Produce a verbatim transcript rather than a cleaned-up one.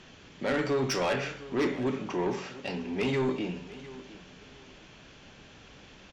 Marigold Drive, Redwood Grove, and Mayo Inn.